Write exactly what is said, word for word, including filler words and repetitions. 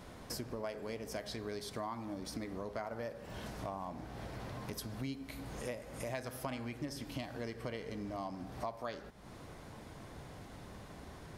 Super lightweight. It's actually really strong. You know, you used to make rope out of it. Um, it's weak. It, it has a funny weakness. You can't really put it in um, upright